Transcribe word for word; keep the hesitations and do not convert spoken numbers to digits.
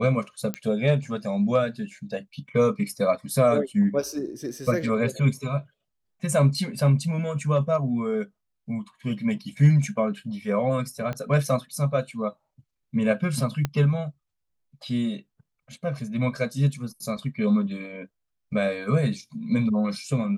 Ouais, moi, je trouve ça plutôt agréable. Tu vois, tu es en boîte, tu fumes ta petite clope, et cetera. Tout ça, Oui, tu, moi, c'est c'est- c'est ça que tu vas au j'aime bien. resto, et cetera. Tu sais, c'est un petit, c'est un petit moment, tu vois, à part où, euh, où tu avec le mec qui fume, tu parles de trucs différents, et cetera. Ça- Bref, c'est un truc sympa, tu vois. Mais la puff, c'est un truc tellement qui est, je sais pas, presque démocratisé, tu vois. C'est un truc euh, en mode, euh, bah euh, ouais, je- même dans, je suis sûr,